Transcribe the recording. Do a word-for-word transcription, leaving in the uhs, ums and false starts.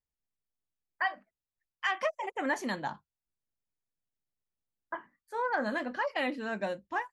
あ、あ、海外の人もなしなんだ。あ、そうなんだ。なんか海外の人なんかパイ